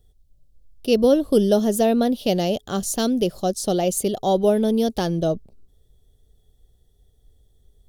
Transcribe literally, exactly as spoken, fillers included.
কেৱল ষোল্ল হাজাৰমান সেনাই আসাম দেশত চলাইছিল অবৰ্ণনীয় তাণ্ডৱ